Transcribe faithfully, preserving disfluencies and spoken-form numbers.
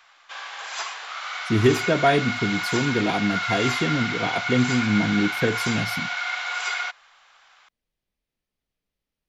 Sie hilft dabei, die Position geladener Teilchen und ihre Ablenkung im Magnetfeld zu messen.